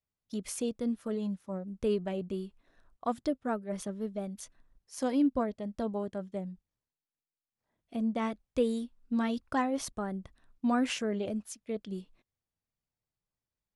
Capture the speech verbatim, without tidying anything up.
keep Satan fully informed day by day of the progress of events so important to both of them, and that they might correspond more surely and secretly